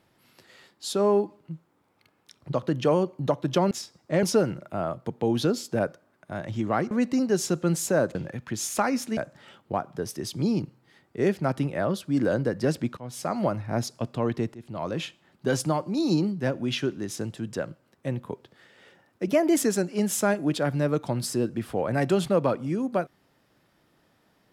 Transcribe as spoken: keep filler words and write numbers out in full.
So Doctor Jo, Doctor John Emerson uh, proposes that uh, he writes, everything the serpent said, and precisely that. What does this mean? If nothing else, we learn that just because someone has authoritative knowledge does not mean that we should listen to them. End quote. Again, this is an insight which I've never considered before, and I don't know about you, but